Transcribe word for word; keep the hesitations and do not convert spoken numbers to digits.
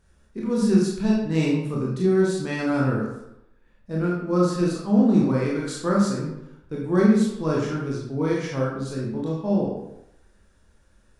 It was his pet name for the dearest man on earth, and it was his only way of expressing the greatest pleasure his boyish heart was able to hold.